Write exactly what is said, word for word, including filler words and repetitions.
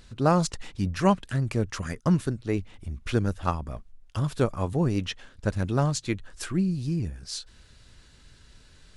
At last he dropped anchor triumphantly in Plymouth harbour, after a voyage that had lasted three years.